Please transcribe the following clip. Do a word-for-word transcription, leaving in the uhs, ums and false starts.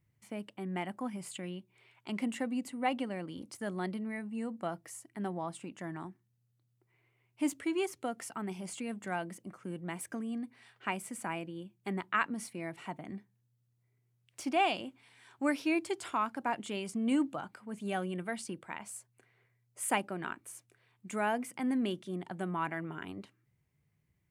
and medical history, and contributes regularly to the London Review of Books and the Wall Street Journal. His previous books on the history of drugs include Mescaline, High Society, and The Atmosphere of Heaven. Today, we're here to talk about Jay's new book with Yale University Press, Psychonauts: Drugs and the Making of the Modern Mind.